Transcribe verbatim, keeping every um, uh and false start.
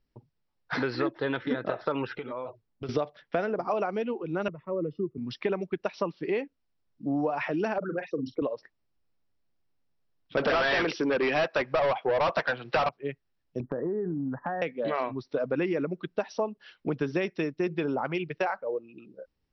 بالظبط، هنا فيها تحصل مشكله اه. بالظبط. فانا اللي بحاول اعمله ان انا بحاول اشوف المشكله ممكن تحصل في ايه واحلها قبل ما يحصل مشكله اصلا. فانت بقى تمام. بتعمل سيناريوهاتك بقى وحواراتك عشان تعرف ايه انت ايه الحاجه آه. المستقبليه اللي ممكن تحصل، وانت ازاي ت- تدي للعميل بتاعك او ال-